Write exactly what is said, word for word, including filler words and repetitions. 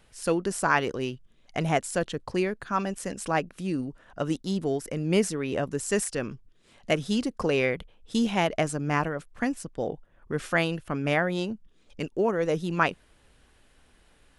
so decidedly and had such a clear common sense-like view of the evils and misery of the system that he declared he had, as a matter of principle, refrained from marrying in order that he might